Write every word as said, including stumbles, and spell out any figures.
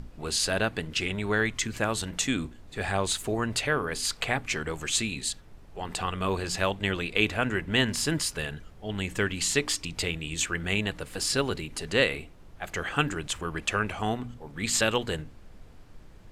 was set up in January two thousand two to house foreign terrorists captured overseas. Guantanamo has held nearly eight hundred men since then. Only thirty-six detainees remain at the facility today, after hundreds were returned home or resettled in